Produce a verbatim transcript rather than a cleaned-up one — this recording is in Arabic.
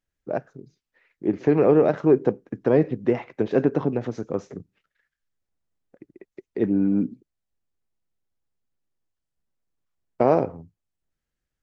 لاخره. الفيلم من اوله لاخره انت انت ميت من الضحك، انت مش قادر تاخد نفسك اصلا. ال... اه